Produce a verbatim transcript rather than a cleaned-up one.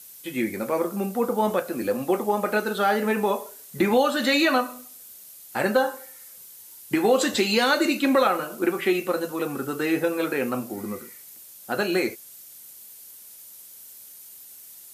ജീവിക്കുന്നത്. അപ്പോൾ അവർക്ക് മുമ്പോട്ട് പോകാൻ പറ്റുന്നില്ല. മുമ്പോട്ട് പോകാൻ പറ്റാത്തൊരു സാഹചര്യം വരുമ്പോൾ ഡിവോഴ്സ് ചെയ്യണം. അതെന്താ? ഡിവോഴ്സ് ചെയ്യാതിരിക്കുമ്പോഴാണ് ഒരുപക്ഷെ ഈ പറഞ്ഞതുപോലെ മൃതദേഹങ്ങളുടെ എണ്ണം കൂടുന്നത്. അതല്ലേ